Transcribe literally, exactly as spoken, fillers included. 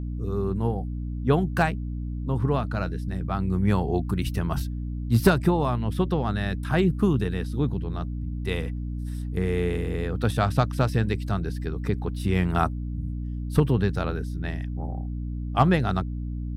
のよんかいのフロアからですね番組をお送りしてます。実は今日はあの外はね台風でねすごいことになっていて、えー、私浅草線で来たんですけど結構遅延があって、外出たらですねもう雨がな